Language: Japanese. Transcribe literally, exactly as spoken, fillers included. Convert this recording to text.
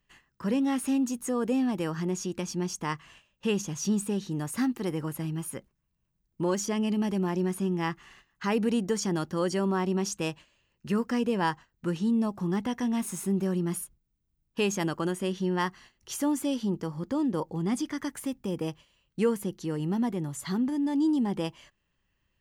これが先日お電話でお話しいたしました弊社新製品のサンプルでございます。申し上げるまでもありませんが、ハイブリッド車の登場もありまして、業界では部品の小型化が進んでおります。弊社のこの製品は既存製品とほとんど同じ価格設定で、容積を今までのさんぶんのににまで